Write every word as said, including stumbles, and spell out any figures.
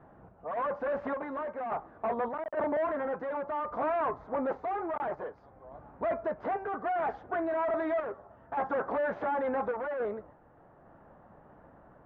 Oh, it says she'll be like a, a the light of the morning on a day without clouds when the sun rises. Like the tender grass springing out of the earth after a clear shining of the rain.